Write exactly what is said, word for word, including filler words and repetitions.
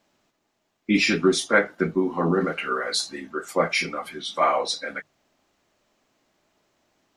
He should respect the Buharimeter as the reflection of his vows and